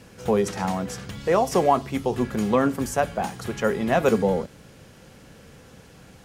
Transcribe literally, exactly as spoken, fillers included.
Poise talents. They also want people who can learn from setbacks, which are inevitable.